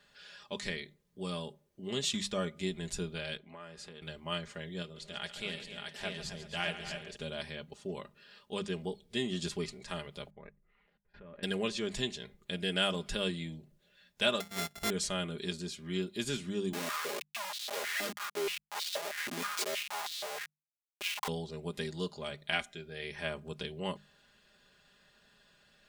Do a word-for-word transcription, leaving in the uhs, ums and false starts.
Okay, well, once you start getting into that mindset and that mind frame, you have to understand, I can't, you know, I can't have the same diet habits that I had before. Or then well, then you're just wasting time at that point. So, and then what's your intention? And then that'll tell you, that'll be a clear sign of, is this real, is this really what goals and what they look like after they have what they want.